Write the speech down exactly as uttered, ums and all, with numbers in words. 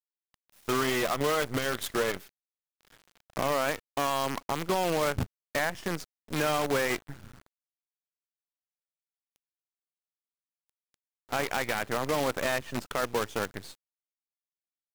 Three. I'm going with Merrick's Grave. Alright. Um, I'm going with Ashton's... No, wait. I, I got you. I'm going with Ashton's Cardboard Circus.